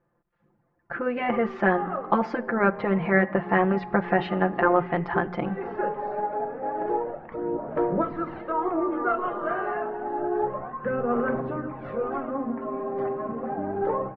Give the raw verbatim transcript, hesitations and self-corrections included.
Kuya, his son, also grew up to inherit the family's profession of elephant hunting.